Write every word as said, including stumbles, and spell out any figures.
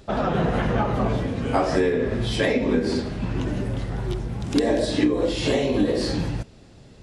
I said, shameless? Yes, you are shameless.